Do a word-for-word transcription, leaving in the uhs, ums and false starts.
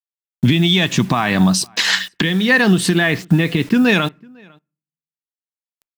vinječių pajamas. Premjerė nusileisti neketina ir